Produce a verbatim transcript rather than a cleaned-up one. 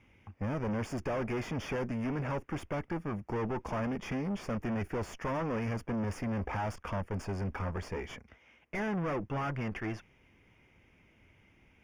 Yeah, the nurses' delegation shared the human health perspective of global climate change, something they feel strongly has been missing in past conferences and conversation. Aaron wrote blog entries